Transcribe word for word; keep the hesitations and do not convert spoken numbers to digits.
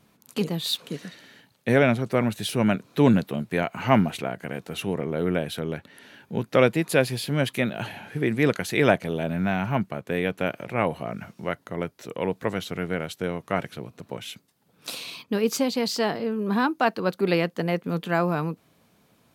Kiitos. Kiitos. Helena, sä oot varmasti Suomen tunnetuimpia hammaslääkäreitä suurelle yleisölle, mutta olet itse asiassa myöskin hyvin vilkas eläkeläinen. Nämä hampaat ei jätä rauhaan, vaikka olet ollut professorin virasta jo kahdeksan vuotta poissa. No itse asiassa hampaat ovat kyllä jättäneet minut rauhaan, mutta